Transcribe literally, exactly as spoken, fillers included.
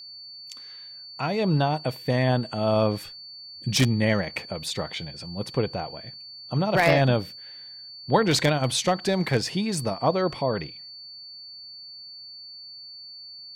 I am not a fan of generic obstructionism. Let's put it that way. I'm not a right. fan of, we're just going to obstruct him because he's the other party.